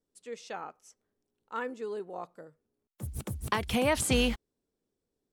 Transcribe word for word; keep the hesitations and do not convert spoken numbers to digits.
Shots. I'm Julie Walker. At K F C,